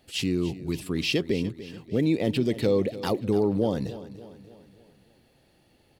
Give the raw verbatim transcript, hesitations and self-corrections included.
shoe with free shipping when you enter the code outdoor one.